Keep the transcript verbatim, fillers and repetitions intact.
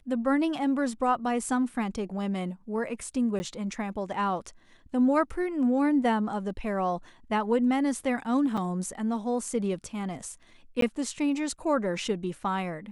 The burning embers brought by some frantic women were extinguished and trampled out. The more prudent warned them of the peril that would menace their own homes and the whole city of Tanis, if the strangers' quarter should be fired.